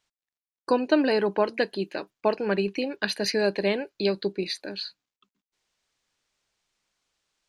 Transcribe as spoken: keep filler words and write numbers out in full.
Compta amb l'aeroport d'Akita, port marítim, estació de tren i autopistes.